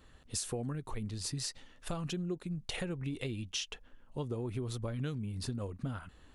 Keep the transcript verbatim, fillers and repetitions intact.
His former acquaintances found him looking terribly aged, although he was by no means an old man.